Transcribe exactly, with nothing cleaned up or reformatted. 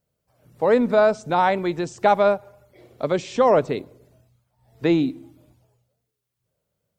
For in verse nine we discover of a surety the